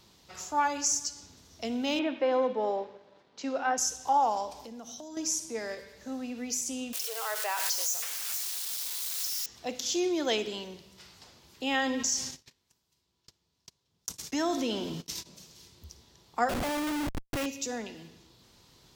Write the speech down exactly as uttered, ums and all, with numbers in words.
Christ and made available to us all in the Holy Spirit, who we received in our baptism. Accumulating and building our own faith journey